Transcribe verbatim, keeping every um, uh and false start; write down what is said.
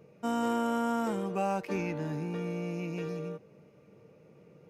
बाकी नहीं